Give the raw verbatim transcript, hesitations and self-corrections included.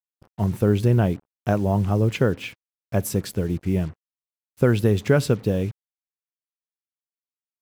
on Thursday night at Long Hollow Church at six thirty p.m. Thursday's dress-up day